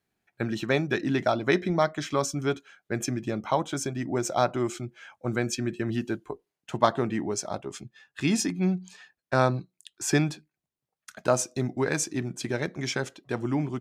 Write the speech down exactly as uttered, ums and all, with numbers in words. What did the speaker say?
Nämlich wenn der illegale Vaping-Markt geschlossen wird, wenn sie mit ihren Pouches in die U S A dürfen und wenn sie mit ihrem Heated Tobacco in die U S A dürfen. Risiken ähm, sind, dass im U S eben Zigarettengeschäft der Volumenrückgang